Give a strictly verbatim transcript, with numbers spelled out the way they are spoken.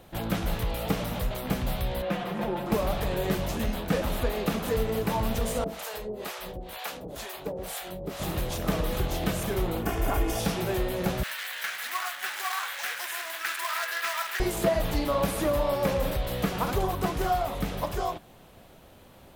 Pourquoi est-il parfait, tout est rendu sacré? J'ai dansé, j'ai chanté jusque à déchirer. Cette dimension raconte encore, encore.